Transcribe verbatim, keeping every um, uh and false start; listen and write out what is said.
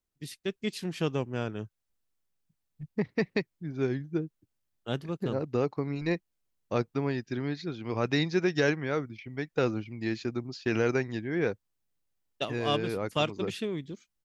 Bisiklet geçirmiş adam yani. Güzel güzel. Hadi bakalım. Ya daha komiğine aklıma getirmeye çalışıyorum. Ha deyince de gelmiyor abi. Düşünmek lazım. Şimdi yaşadığımız şeylerden geliyor ya Ya abi eee, farklı bir aklımıza. şey uydur.